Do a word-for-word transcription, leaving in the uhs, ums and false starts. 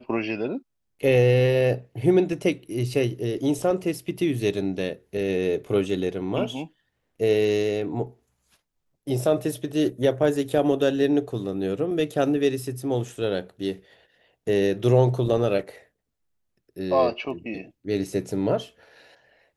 projelerin? Ee, human detect e, şey e, insan tespiti üzerinde e, projelerim Hı var. hı. Ee, mo- insan tespiti yapay zeka modellerini kullanıyorum ve kendi veri setimi oluşturarak bir e, drone kullanarak e, Aa, çok iyi. veri setim var.